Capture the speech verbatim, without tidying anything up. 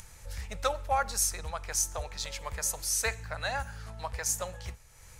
Então pode ser uma questão que a gente, uma questão seca, né? Uma questão que